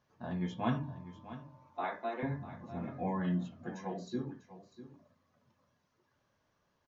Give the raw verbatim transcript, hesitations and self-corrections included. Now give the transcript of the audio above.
Uh, here's one. Uh, here's one. Firefighter with an orange patrol suit.